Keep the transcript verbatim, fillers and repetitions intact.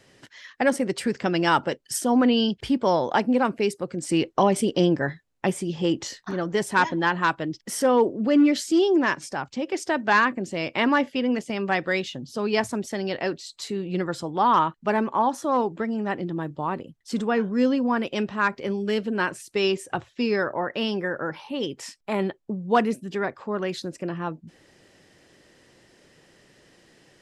I don't see the truth coming out, but so many people, I can get on Facebook and see, oh, I see anger. I see hate, you know, this happened, yeah. that happened. So when you're seeing that stuff, take a step back and say, am I feeding the same vibration? So yes, I'm sending it out to universal law, but I'm also bringing that into my body. So do I really want to impact and live in that space of fear or anger or hate? And what is the direct correlation that's going to have